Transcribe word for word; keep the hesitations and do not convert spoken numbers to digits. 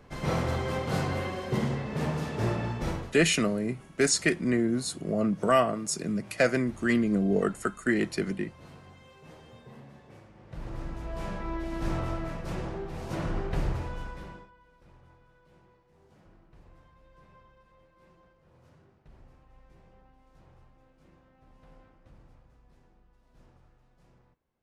Additionally, Biscuit News won bronze in the Kevin Greening Award for Creativity.